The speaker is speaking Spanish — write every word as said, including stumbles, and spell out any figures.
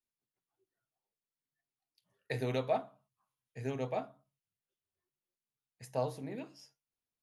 ¿Es de Europa? ¿Es de Europa? ¿Estados Unidos?